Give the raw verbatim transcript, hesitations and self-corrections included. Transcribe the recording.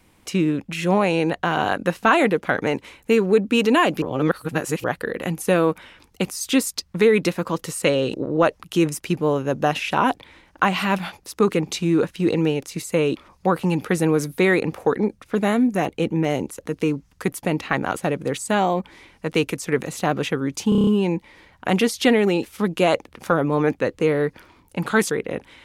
to join uh, the fire department, they would be denied this record. And so it's just very difficult to say what gives people the best shot. I have spoken to a few inmates who say working in prison was very important for them, that it meant that they could spend time outside of their cell, that they could sort of establish a routine, and just generally forget for a moment that they're incarcerated.